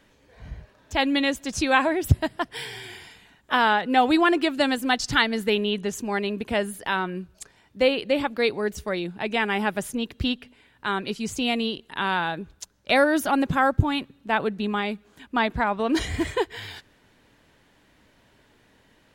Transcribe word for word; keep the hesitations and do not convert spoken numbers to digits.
ten minutes to two hours. uh, no, we want to give them as much time as they need this morning because um, they they have great words for you. Again, I have a sneak peek. Um, if you see any uh, errors on the PowerPoint, that would be my my problem.